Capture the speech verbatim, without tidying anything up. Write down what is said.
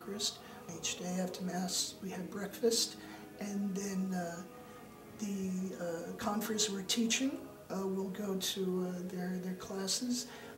Eucharist. Each day after Mass we had breakfast, and then uh, the uh, confreres who were teaching uh, will go to uh, their, their classes.